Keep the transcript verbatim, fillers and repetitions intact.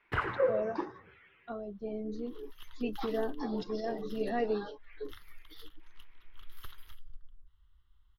zitwara abagenzi zigira inzira zihariye